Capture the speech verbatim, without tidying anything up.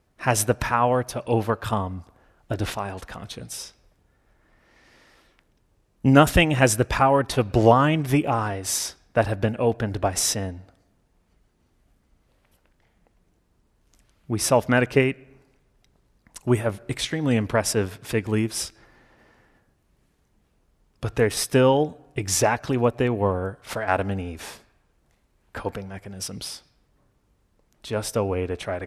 has the power to overcome a defiled conscience. Nothing has the power to blind the eyes that have been opened by sin. We self-medicate. We have extremely impressive fig leaves, but they're still exactly what they were for Adam and Eve. Coping mechanisms. Just a way to try to